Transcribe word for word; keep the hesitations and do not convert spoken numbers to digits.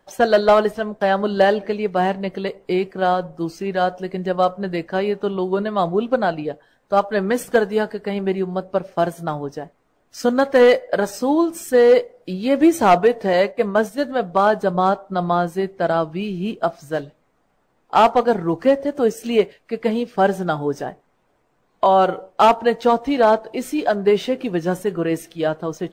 सल्लल्लाहु अलैहि वसल्लम क़यामुल लैल के लिए बाहर निकले एक रात, दूसरी रात, लेकिन जब आपने देखा ये तो लोगों ने मामूल बना लिया, तो आपने मिस कर दिया कि कहीं मेरी उम्मत पर फर्ज ना हो जाए। सुन्नत रसूल से ये भी साबित है कि मस्जिद में बा जमात नमाज तरावी ही अफजल है। आप अगर रुके थे तो इसलिए कि कहीं फर्ज ना हो जाए, और आपने चौथी रात इसी अंदेशे की वजह से गुरेज किया था, उसे